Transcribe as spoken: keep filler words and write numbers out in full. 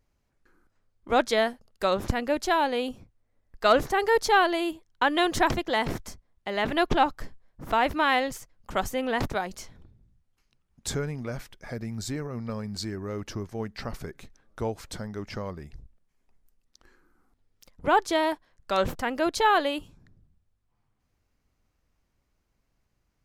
Roger, Golf Tango Charlie. Golf Tango Charlie, unknown traffic left, eleven o'clock, five miles, crossing left right. Turning left, heading zero nine zero to avoid traffic, Golf Tango Charlie. Roger, Golf Tango Charlie.